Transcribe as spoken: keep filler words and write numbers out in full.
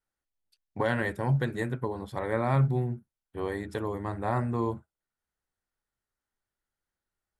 Bueno, y estamos pendientes, pero cuando salga el álbum, yo ahí te lo voy mandando.